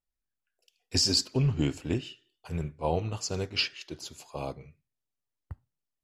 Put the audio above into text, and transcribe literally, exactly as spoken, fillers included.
Es ist unhöflich, einen Baum nach seiner Geschichte zu fragen.